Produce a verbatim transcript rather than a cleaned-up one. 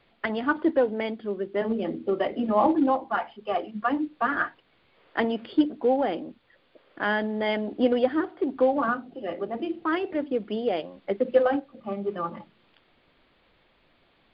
And you have to build mental resilience so that, you know, all the knockbacks you get, you bounce back and you keep going. And, um, you know, you have to go after it with every fibre of your being as if your life depended on it.